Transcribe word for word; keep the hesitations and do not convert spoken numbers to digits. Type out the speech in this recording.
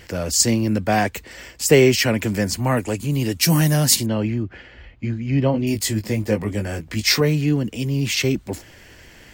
uh, sing in the back stage, trying to convince Mark, like, you need to join us. You know, you, you, you don't need to think that we're going to betray you in any shape or